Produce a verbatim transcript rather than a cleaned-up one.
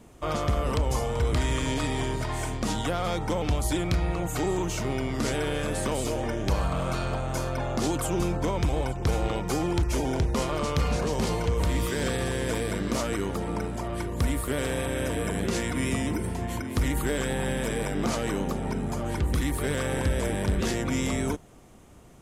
ìyá gbọ́mọ sínú fóṣù mẹ́sàn-án wá ó tún gbọ́mọ pọ̀n bójú bá rọ̀. Fífẹ́ máyọ̀ fífẹ́ bèbí fífẹ́ máyọ̀ fífẹ́ bèbí.